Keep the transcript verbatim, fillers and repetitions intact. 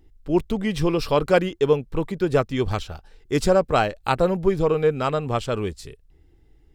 Portuguese হল সরকারি এবং প্রকৃত জাতীয় ভাষা। এছাড়া প্রায় আটানব্বই ধরনের নানান ভাষা রয়েছে।